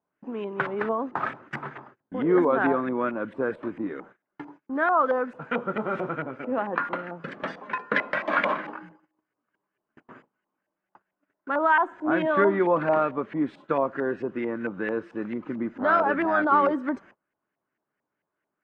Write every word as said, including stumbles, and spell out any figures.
Me and you, Evil. What you are that? The only one obsessed with you. No, they're... God damn. My last meal... I'm sure you will have a few stalkers at the end of this, and you can be proud. No, everyone always...